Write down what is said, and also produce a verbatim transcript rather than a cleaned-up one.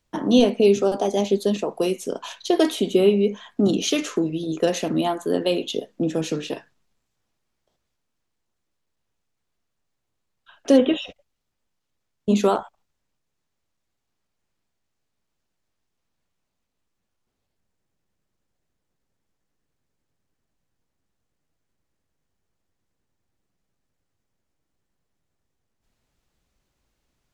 你也可以说大家是遵守规则，这个取决于你是处于一个什么样子的位置，你说是不是？对，就是你说。